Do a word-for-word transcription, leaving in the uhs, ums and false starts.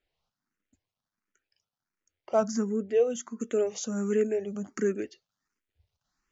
как зовут девочку которая в свое время любит прыгать